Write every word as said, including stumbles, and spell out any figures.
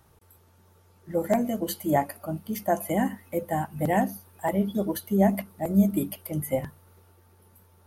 Lurralde guztiak konkistatzea eta, beraz, arerio guztiak gainetik kentzea.